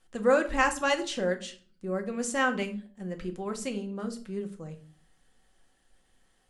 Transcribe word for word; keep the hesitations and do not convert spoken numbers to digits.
The road passed by the church, the organ was sounding, and the people were singing most beautifully.